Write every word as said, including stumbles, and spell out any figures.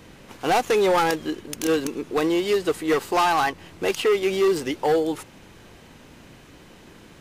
Another thing you want to do is when you use the, your fly line, make sure you use the old